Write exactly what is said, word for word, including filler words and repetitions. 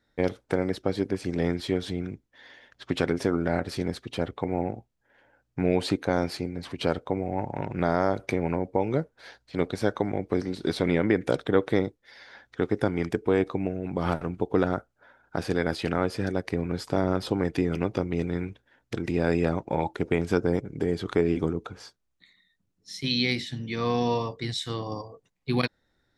Tener, tener espacios de silencio sin escuchar el celular, sin escuchar como música, sin escuchar como nada que uno ponga, sino que sea como pues el el sonido ambiental. Creo que, creo que también te puede como bajar un poco la aceleración a veces a la que uno está sometido, ¿no? También en el día a día. ¿O qué piensas de, de eso que digo, Lucas? Sí, Jason, yo pienso igual.